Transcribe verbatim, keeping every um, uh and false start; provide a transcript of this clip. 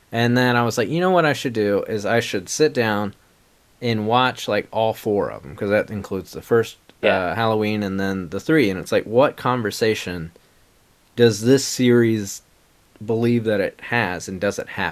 And then I was like, you know what I should do is I should sit down and watch like all four of them, because that includes the first yeah. uh, Halloween and then the three. And it's like, what conversation does this series believe that it has, and does it have